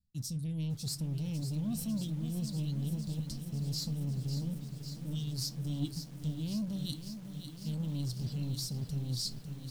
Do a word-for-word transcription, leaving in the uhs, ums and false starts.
It's a very interesting game. The only thing that worries me a little bit in this sort of game is the, the way the enemies behave sometimes